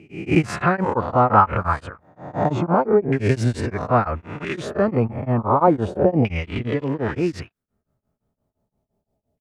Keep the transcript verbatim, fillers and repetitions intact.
It's time for Cloud Optimizer. As you migrate your business to the cloud, you're spending, and while you're spending it, you get a little hazy.